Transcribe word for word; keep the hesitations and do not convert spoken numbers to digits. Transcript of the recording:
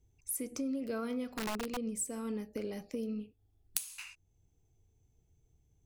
Sitini gawanya kwa mbili ni sawa na thelathini.